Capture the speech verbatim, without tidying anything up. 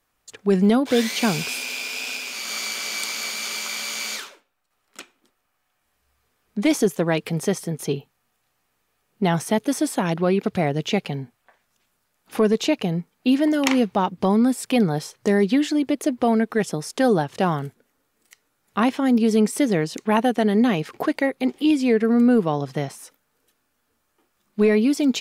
with no big chunks. This is the right consistency. Now set this aside while you prepare the chicken. For the chicken, even though we have bought boneless, skinless, there are usually bits of bone or gristle still left on. I find using scissors rather than a knife quicker and easier to remove all of this. We are using